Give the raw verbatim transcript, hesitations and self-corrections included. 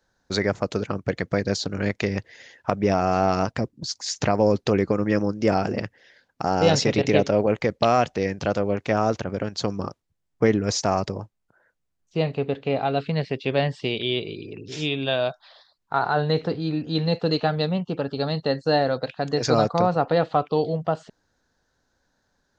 cose che ha fatto Trump, perché poi adesso non è che abbia cap- stravolto l'economia mondiale. E Ah, si è anche ritirato perché, da qualche parte, è entrato da qualche altra, però insomma, quello è stato. sì, anche perché alla fine se ci pensi il, il- a- al netto, il, il netto dei cambiamenti praticamente è zero perché ha detto una Esatto, cosa, poi ha fatto un passaggio